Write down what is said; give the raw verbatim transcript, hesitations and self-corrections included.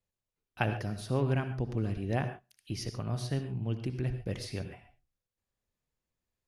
Alcanzó gran popularidad y se conocen múltiples versiones.